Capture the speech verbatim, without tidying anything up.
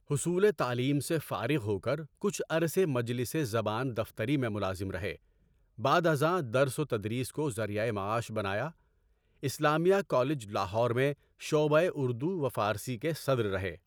حصولِ تعلیم سے فارغ ہو کر کچھ عرصے مجلسِ زبان دفتری میں ملازم رہے، بعد ازاں درس و تدریس کو ذریعۂ معاش بنایا۔ اسلامیہ کالج لاہور میں شعبۂ اردو و فارسی کے صدر رہے۔